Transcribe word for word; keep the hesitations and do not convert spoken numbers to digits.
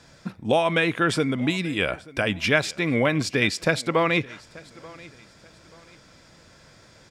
Lawmakers and the media digesting Wednesday's testimony.